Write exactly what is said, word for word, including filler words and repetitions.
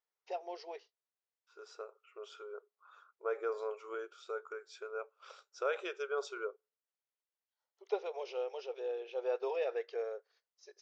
Ferme aux jouets. C'est ça, je me souviens. Magasin de jouets, tout ça, collectionneur. C'est vrai qu'il était bien celui-là. Tout à fait. Moi, je, moi, j'avais, j'avais adoré avec. euh, c'est-